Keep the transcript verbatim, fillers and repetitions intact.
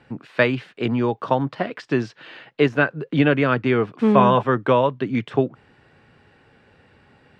faith in your context? Is is that, you know, the idea of mm. Father God that you talk